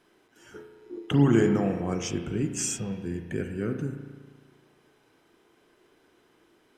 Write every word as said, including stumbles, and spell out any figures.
Tous les nombres algébriques sont des périodes.